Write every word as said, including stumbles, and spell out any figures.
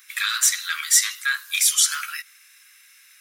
ubicadas en la meseta y sus alrededores.